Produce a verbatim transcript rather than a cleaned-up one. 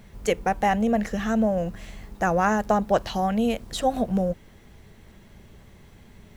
เจ็บแป๊บๆนี่มันคือห้าโมงแต่ว่าตอนปวดท้องนี่ช่วงหกโมง